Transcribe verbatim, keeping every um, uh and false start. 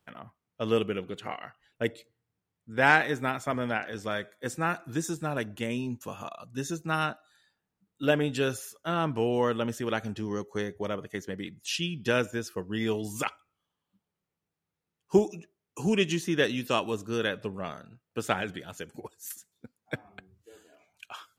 piano, a little bit of guitar. Like that is not something that is like, it's not, this is not a game for her. This is not, let me just, I'm bored. Let me see what I can do real quick, whatever the case may be. She does this for reals. Who, who did you see that you thought was good at the run besides Beyonce, of course? um,